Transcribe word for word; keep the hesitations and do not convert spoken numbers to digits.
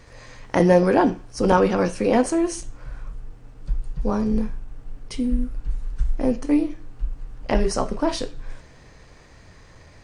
And then we're done. So now we have our three answers. One, two, and three. And we've solved the question.